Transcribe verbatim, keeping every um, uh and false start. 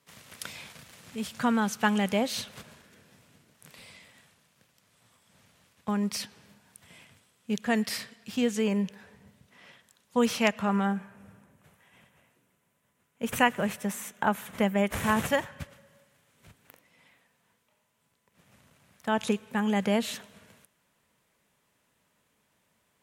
Ich komme aus Bangladesch und ihr könnt hier sehen, wo ich herkomme. Ich zeige euch das auf der Weltkarte. Dort liegt Bangladesch.